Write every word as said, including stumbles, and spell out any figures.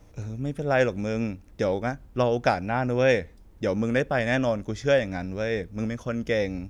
เออไม่เป็นไรหรอกมึงเดี๋ยวนะรอโอกาสหน้านะเว้ยเดี๋ยวมึงได้ไปแน่นอนกูเชื่ออย่างนั้นเว้ยมึงเป็นคนเก่ง